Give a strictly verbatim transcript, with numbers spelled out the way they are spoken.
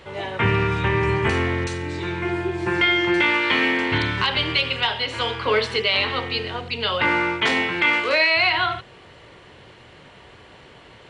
I've been thinking about this old chorus today. I hope you, I hope you know it.